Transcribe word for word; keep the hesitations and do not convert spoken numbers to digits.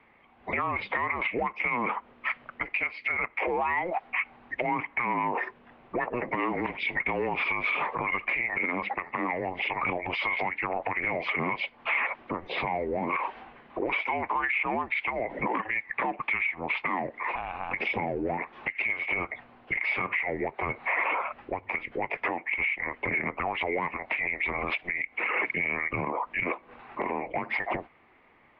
Ja, students went to the kids did a pool with uh, went with battling some illnesses, or the team has been battling some illnesses like everybody else has. And so, uh, it was still a great showing, still, I mean, the competition was still. Uh-huh. And so, uh, the kids did exceptional with the, with the, with the competition that they had. There was eleven teams in this meet, and, uh, yeah, uh, Lexington